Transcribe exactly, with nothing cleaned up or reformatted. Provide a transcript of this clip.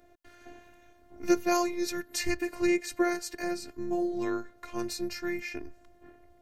The values are typically expressed as molar concentration.